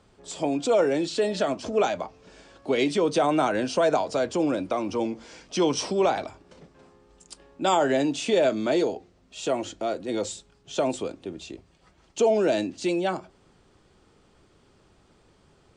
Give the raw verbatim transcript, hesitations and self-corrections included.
从这人身上出来吧。鬼就将那人摔倒在众人当中，就出来了。那人却没有伤呃那个伤损，对不起。众人惊讶。